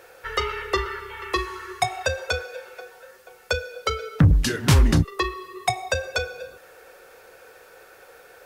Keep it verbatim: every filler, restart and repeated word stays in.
Get money.